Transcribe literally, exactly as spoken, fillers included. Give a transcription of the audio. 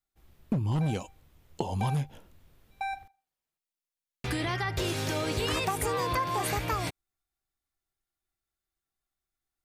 間宮あまね。蔵がきっといいさ。私にとって世界